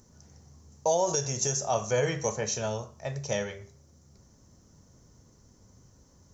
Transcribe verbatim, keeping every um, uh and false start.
All the teachers are very professional and caring.